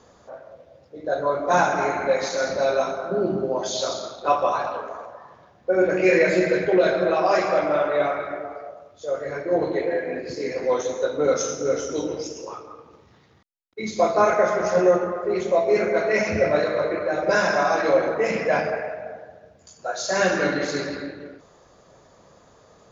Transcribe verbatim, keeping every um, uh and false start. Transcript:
mitä noin pääpiirteissään täällä muun muassa tapahtuu. Pöytäkirja sitten tulee kyllä aikanaan ja se on ihan julkinen, niin siihen voi sitten myös, myös tutustua. Piispan tarkastushan on piispan virkatehtävä, joka pitää määräajoin tehdä tai säännöllisin.